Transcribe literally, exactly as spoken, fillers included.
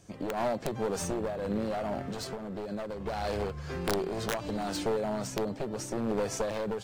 You know, I want people to see that in me. I don't just want to be another guy who, who who's walking down the street. I want to see when people see me, they say, hey, there's